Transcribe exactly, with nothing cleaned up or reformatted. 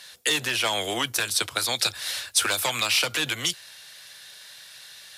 est déjà en route. Elle se présente sous la forme d'un chapelet de mix.